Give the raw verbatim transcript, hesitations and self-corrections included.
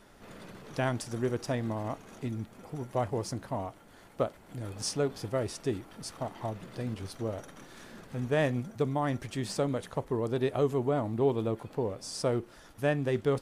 down to the River Tamar in by horse and cart. But you know, the slopes are very steep. It's quite hard, dangerous work. And then the mine produced so much copper ore that it overwhelmed all the local ports. So then they built